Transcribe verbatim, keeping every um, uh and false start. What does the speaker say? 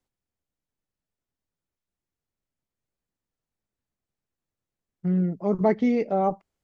हम्म और बाकी आप